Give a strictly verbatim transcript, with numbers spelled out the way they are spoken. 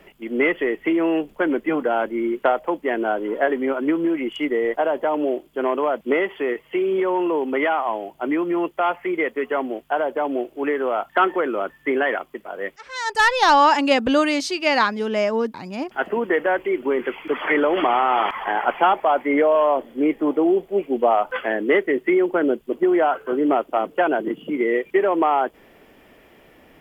ဒီမဲဆွယ်စီယုံခွင့်မပြုတာဒီစာထုတ်ပြန်တာဒီအဲ့လိုမျိုးအမျိုးမျိုးကြီးရှိတယ်အဲ့ဒါကြောင့်မို့ကျွန်တော်တို့ကမဲဆွယ်စီယုံလို့မရအောင်အမျိုးမျိုးတားဆီးတဲ့အတွက်ကြောင့်မို့အဲ့ဒါကြောင့်မို့ဦးလေးတို့ကကန့်ကွက်လွှာတင်လိုက်တာဖြစ်ပါတယ်အဟံတားရရောအငယ်ဘလို့တွေရှိခဲ့တာမျိုးလဲဟိုအငယ်အထူးဒေတာတိကွင်တစ်ခေလုံးမှာအခြားပါတီရောမိတူတူပုကူပါမဲဆွယ်စီယုံခွင့်မပြုရဆိုပြီးမှစာပြနာတွေရှိတယ်ပြီးတော့မှ